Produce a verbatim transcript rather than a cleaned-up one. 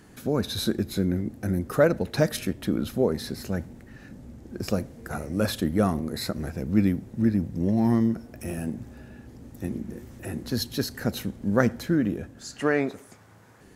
Voice, it's an, an incredible texture to his voice. It's like, it's like uh, Lester Young or something like that. Really, really warm and and and just just cuts right through to you. Strength.